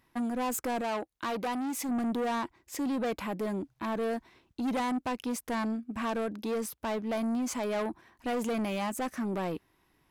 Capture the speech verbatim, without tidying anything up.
राजगाराव आयदानि सोमोन्दोआ सोलिबाय थादों आरो इरान पाकिस्तान भारत गेस पाइपलाइननि सायाव रायज्लायनाया जाखांबाय।